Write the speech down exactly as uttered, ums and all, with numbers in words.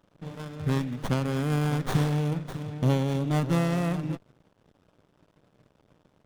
پیکر تو آمدم